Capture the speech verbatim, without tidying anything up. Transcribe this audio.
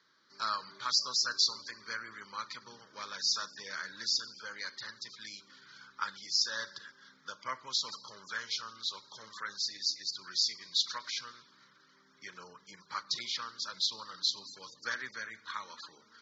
Um, Pastor said something very remarkable while I sat there. I listened very attentively, and he said the purpose of conventions or conferences is to receive instruction, you know, impartations, and so on and so forth. Very, very powerful.